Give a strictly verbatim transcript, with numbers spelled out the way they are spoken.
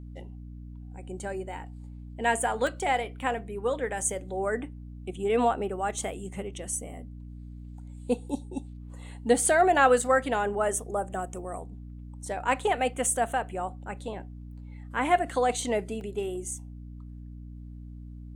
I can tell you that. And as I looked at it, kind of bewildered, I said, Lord, if you didn't want me to watch that, you could have just said. The sermon I was working on was Love Not the World. So I can't make this stuff up, y'all. I can't. I have a collection of D V Ds